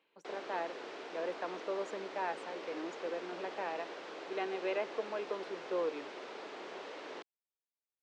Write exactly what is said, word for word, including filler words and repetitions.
tratar, y ahora estamos todos en casa y tenemos que vernos la cara, y la nevera es como el consultorio.